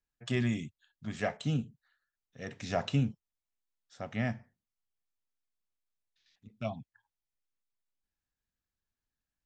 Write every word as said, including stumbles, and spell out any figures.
Aquele do Jaquim, Eric Jaquim, sabe quem é? Então,